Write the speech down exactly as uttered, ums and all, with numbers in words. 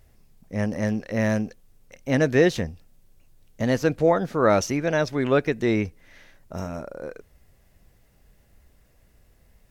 and and and and a vision. And it's important for us, even as we look at the uh,